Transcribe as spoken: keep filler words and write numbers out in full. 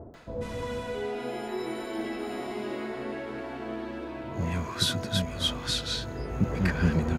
E eu ouço dos meus ossos, me carne da